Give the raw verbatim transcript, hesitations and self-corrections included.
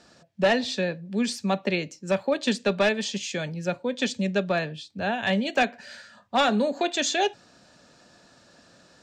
Дальше будешь смотреть. Захочешь, добавишь еще. Не захочешь, не добавишь. Да? Они так, а, ну, хочешь это?